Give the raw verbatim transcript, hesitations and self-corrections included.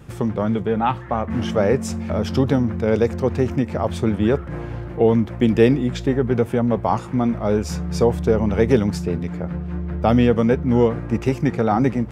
Da in der benachbarten Schweiz ein Studium der Elektrotechnik absolviert und bin dann eingestiegen bei der Firma Bachmann als Software- und Regelungstechniker. Da mich aber nicht nur die Technik alleine